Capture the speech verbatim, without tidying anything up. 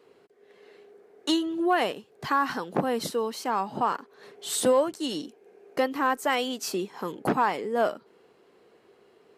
因为他很会说笑话，所以跟他在一起很快乐。